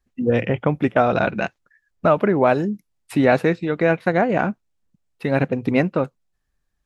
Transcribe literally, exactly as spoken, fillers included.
Y es, es complicado, la verdad. No, pero igual, si ya se decidió quedarse acá, ya, sin arrepentimiento.